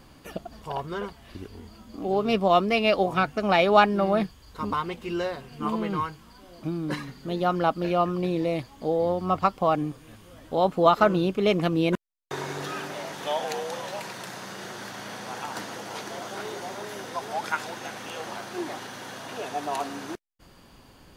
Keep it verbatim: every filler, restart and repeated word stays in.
ผอมนะโอ้ไม่ผอมได้ไงอกหักตั้งหลายวันนะเว้ยข้าวปลาไม่กินเลยนอนก็ไม่นอนอืมไม่ยอมหลับไม่ยอมนี่เลยโอ้มาพักผ่อนโอ้ผัวเขาหนีไปเล่นเขมร